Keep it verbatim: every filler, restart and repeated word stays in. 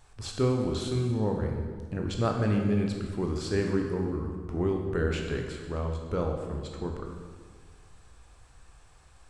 The stove was soon roaring, and it was not many minutes before the savory odor of broiled bear steaks roused Belle from his torpor.